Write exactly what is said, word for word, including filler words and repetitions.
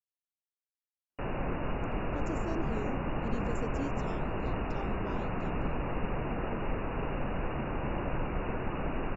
Patterson Hill University Town and Town White Campbell.